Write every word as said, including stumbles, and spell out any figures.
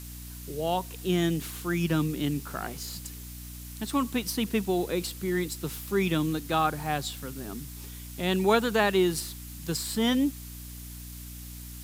Walk in freedom in Christ. I just want to see people experience the freedom that God has for them. And whether that is the sin